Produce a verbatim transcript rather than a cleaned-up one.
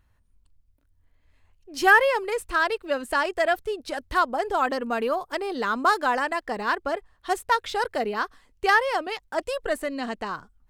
જ્યારે અમને સ્થાનિક વ્યવસાય તરફથી જથ્થાબંધ ઓર્ડર મળ્યો અને લાંબા ગાળાના કરાર પર હસ્તાક્ષર કર્યા ત્યારે અમે અતિપ્રસન્ન હતાં.